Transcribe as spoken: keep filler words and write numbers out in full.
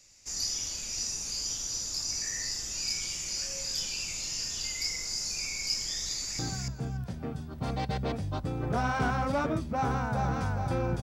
Fly, Robin, fly.